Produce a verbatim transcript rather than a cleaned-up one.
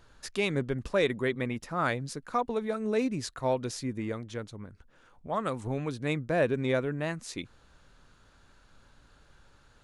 This game had been played a great many times. A couple of young ladies called to see the young gentleman, one of whom was named Bet and the other Nancy.